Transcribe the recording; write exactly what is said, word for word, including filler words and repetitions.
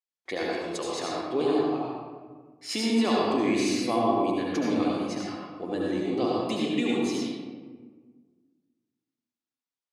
这样就走向了多样化。新教对于西方文明的重要影响，我们留到第六集